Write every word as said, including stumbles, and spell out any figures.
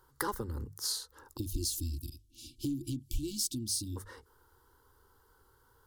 governance of his father. He, he placed himself